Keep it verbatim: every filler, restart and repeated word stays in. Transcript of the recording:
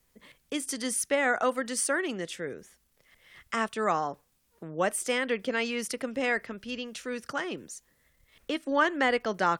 is to despair over discerning the truth. After all, what standard can I use to compare competing truth claims? If one medical doctor